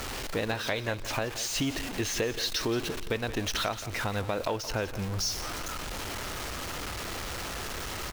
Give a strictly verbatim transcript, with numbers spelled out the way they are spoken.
Wer nach Rheinland-Pfalz zieht, ist selbst schuld, wenn er den Straßenkarneval aushalten muss.